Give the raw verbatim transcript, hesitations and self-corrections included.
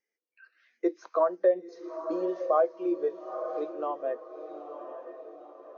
Its contents deal partly with trigonometry.